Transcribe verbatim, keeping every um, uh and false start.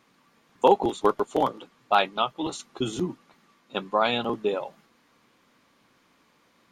Vocals were performed by Nachilus Kezuck and Brian O'Dell.